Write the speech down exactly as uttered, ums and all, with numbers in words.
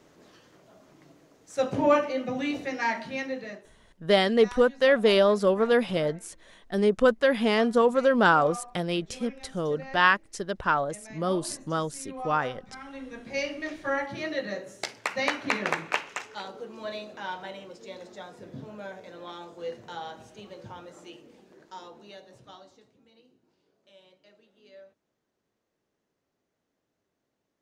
support and belief in our candidates. Then they put their veils over their heads, and they put their hands over their mouths, and they tiptoed back to the palace, most mousy quiet. Pounding the pavement for our candidates. Thank you. Uh, good morning. Uh, my name is Janice Johnson Plumer, and along with uh, Stephen Thomasy, uh, we are the scholarship committee, and every year